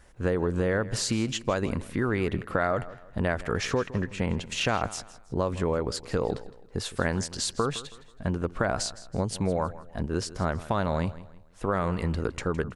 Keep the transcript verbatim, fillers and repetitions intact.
They were there, besieged by the infuriated crowd, and after a short interchange of shots, Lovejoy was killed. His friends dispersed, and the press, once more, and this time finally, thrown into the turbid